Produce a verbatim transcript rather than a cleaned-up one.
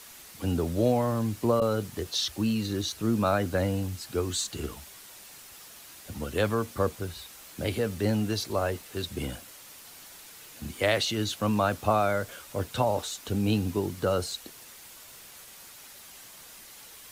when the warm blood that squeezes through my veins goes still, and whatever purpose may have been this life has been, and the ashes from my pyre are tossed to mingle dust